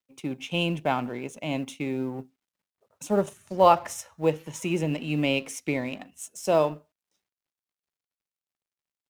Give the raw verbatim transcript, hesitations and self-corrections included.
to change boundaries and to sort of flux with the season that you may experience. So